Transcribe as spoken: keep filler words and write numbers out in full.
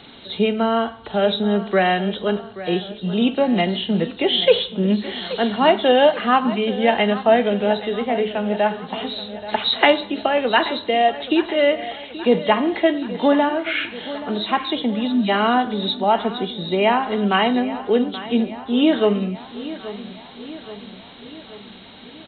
Thema Personal Brand und ich liebe Menschen mit Geschichten. Und heute haben wir hier eine Folge und du hast dir sicherlich schon gedacht, was, was heißt die Folge, was ist der Titel? Gedankengulasch. Und es hat sich in diesem Jahr, dieses Wort hat sich sehr in meinem und in ihrem